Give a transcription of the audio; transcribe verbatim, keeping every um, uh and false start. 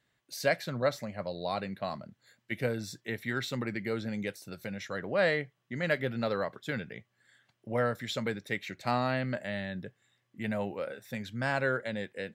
sex and wrestling have a lot in common, because if you're somebody that goes in and gets to the finish right away, you may not get another opportunity. Where if you're somebody that takes your time and, you know, uh, things matter and it, it